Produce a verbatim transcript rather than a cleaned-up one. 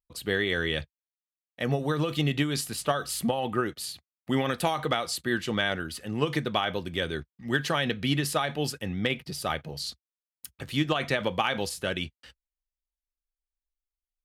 Wilkes-Barre area. And what we're looking to do is to start small groups. We want to talk about spiritual matters and look at the Bible together. We're trying to be disciples and make disciples. If you'd like to have a Bible study,